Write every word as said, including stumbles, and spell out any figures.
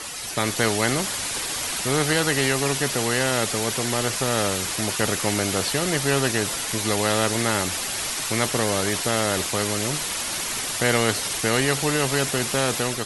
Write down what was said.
bastante bueno. Entonces fíjate que yo creo que te voy a te voy a tomar esa como que recomendación y fíjate que pues le voy a dar una una probadita al juego, ¿no? Pero este, oye Julio, fíjate, ahorita tengo que